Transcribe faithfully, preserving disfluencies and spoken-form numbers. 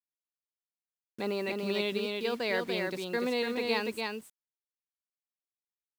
Many in the Many community, in the community feel they are being discriminated, discriminated against, against